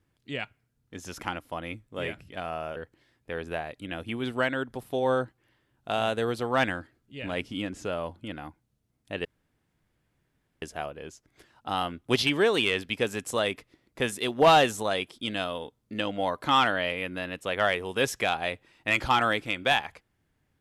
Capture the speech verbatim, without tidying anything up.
Yeah. It's just kind of funny. Like, yeah. uh, there's that, you know, he was Rennered before uh, there was a Renner. Yeah. Like, he, and so, you know, it is how it is. Um, which he really is, because it's like, because it was like, you know, no more Conneray, and then it's like, all right, well, this guy, and then Conneray came back.